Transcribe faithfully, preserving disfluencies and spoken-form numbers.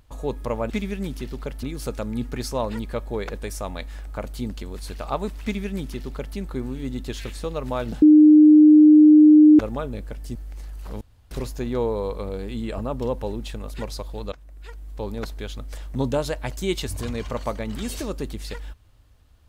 ход провалил. Переверните эту картинку. Там не прислал никакой этой самой картинки вот цвета. А вы переверните эту картинку, и вы видите, что все нормально. Нормальная картинка. Просто ее... И она была получена с марсохода. Вполне успешно. Но даже отечественные пропагандисты, вот эти все...